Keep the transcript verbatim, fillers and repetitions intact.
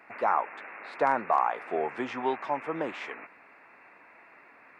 Gout, stand by for visual confirmation.